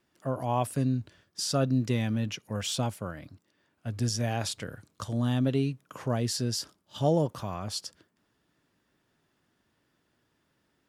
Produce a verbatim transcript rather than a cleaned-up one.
are often sudden damage or suffering, a disaster, calamity, crisis, holocaust,